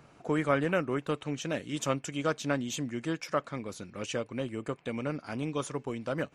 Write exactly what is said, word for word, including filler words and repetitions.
고위 관리는 로이터 통신에 이 전투기가 지난 이십육일 추락한 것은 러시아군의 요격 때문은 아닌 것으로 보인다며